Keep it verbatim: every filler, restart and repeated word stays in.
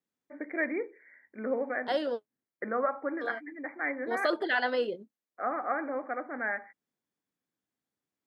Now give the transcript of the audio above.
الفكره دي اللي هو بقى ايوه اللي هو بقى كل الاحلام اللي احنا عايزينها. وصلت العالميه. اه اه اللي هو خلاص انا